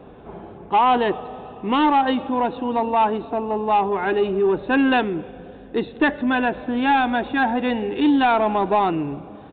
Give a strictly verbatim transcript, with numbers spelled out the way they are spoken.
قالت: ما رأيت رسول الله صلى الله عليه وسلم استكمل صيام شهر إلا رمضان.